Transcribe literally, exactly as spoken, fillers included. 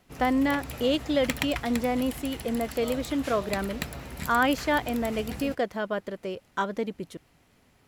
തന്ന ഏക് ലഡ്കി അഞ്ജാനി സി എന്ന ടെലിവിഷൻ പ്രോഗ്രാമിൽ ആയിഷ എന്ന നെഗറ്റീവ് കഥാപാത്രത്തെ അവതരിപ്പിച്ചു.